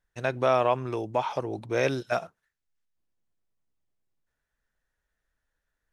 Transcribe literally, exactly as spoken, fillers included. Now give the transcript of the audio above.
هناك بقى رمل وبحر وجبال، لا.